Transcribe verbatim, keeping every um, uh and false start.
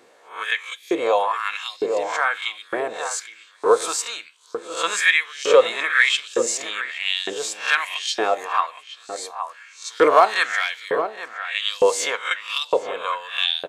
with a quick video on how the DimDrive Gaming RAM disk works with Steam. So in this video, we're going to show the integration with Steam and just general functionality of how it works. So we're going to run DimDrive here, and you'll see a quick pop-up window that